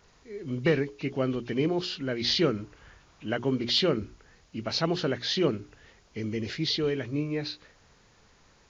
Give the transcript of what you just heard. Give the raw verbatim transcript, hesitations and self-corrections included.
ver que cuando tenemos la visión, la convicción y pasamos a la acción en beneficio de las niñas,